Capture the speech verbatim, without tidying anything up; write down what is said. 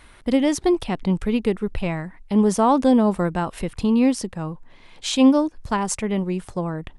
but it has been kept in pretty good repair and was all done over about fifteen years ago, shingled, plastered, and refloored.